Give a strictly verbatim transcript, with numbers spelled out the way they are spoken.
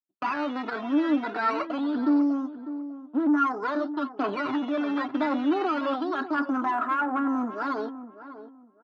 five years ago, and you do, you know, relative to what we're dealing with today, literally, we are talking about how women race